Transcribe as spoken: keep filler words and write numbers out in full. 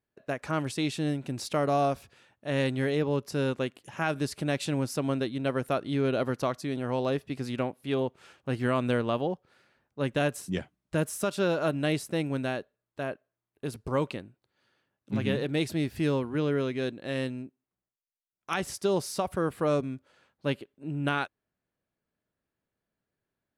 that conversation can start off and you're able to like have this connection with someone that you never thought you would ever talk to in your whole life because you don't feel like you're on their level. Like that's, yeah, that's such a, a nice thing when that, that is broken. Like mm-hmm. it, it makes me feel really, really good. And I still suffer from like not